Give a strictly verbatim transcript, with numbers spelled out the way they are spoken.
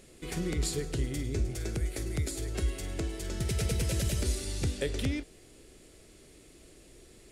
Ρίχνεις εκεί, ρίχνεις εκεί, εκεί.